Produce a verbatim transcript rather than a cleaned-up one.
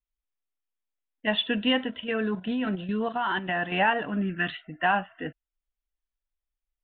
Er studierte Theologie und Jura an der Real Universidad de